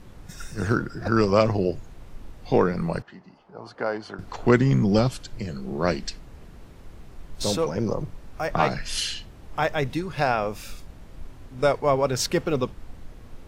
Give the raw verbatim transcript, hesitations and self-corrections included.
You heard, heard of that whole whore N Y P D. Those guys are quitting left and right. Don't so blame them. I, I, I, I do have that. Well, I want to skip into the